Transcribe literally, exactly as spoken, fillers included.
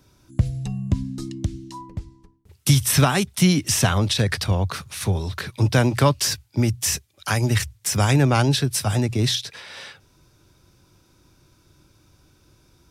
Die zweite Soundcheck-Talk-Folge. Und dann gerade mit eigentlich zwei Menschen, zwei Gästen,